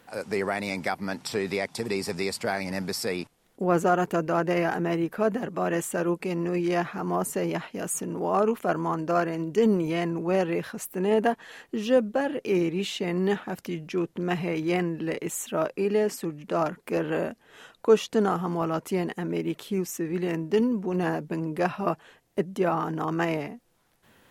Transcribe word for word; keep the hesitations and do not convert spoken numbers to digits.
the Iranian government to the activities of the Australian embassy. وزارت داده امریکا درباره سروک نوی حماس یحیی سنوار و فرماندار دنین و ریخستنه ده جبر ایریشن هفتی جوت مهین لإسرائیل سجدار کر. کشتنا حمالاتین امریکی و سویل دن بونه بنگه ادعا نامه.